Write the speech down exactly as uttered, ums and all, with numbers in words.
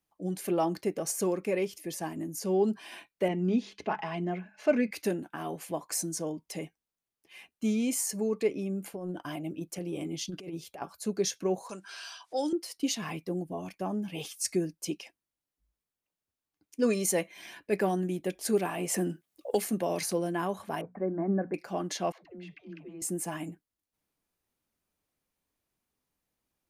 und verlangte das Sorgerecht für seinen Sohn, der nicht bei einer Verrückten aufwachsen sollte. Dies wurde ihm von einem italienischen Gericht auch zugesprochen und die Scheidung war dann rechtsgültig. Luise begann wieder zu reisen. Offenbar sollen auch weitere Männerbekanntschaften im Spiel gewesen sein.